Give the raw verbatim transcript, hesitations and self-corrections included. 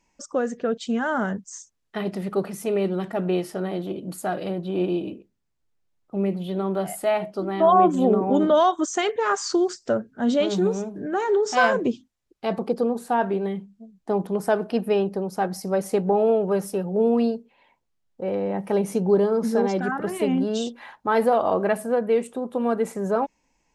as coisas que eu tinha antes. Aí tu ficou com esse medo na cabeça, né? De, de, sa- é, de o medo de não dar certo, né? O medo de Novo, o não. novo sempre assusta. A gente não, Uhum. né, não É, sabe. é porque tu não sabe, né? Então tu não sabe o que vem, tu não sabe se vai ser bom, vai ser ruim, é aquela insegurança, né? De prosseguir. Justamente. Mas, ó, ó, graças a Deus, tu tomou a decisão.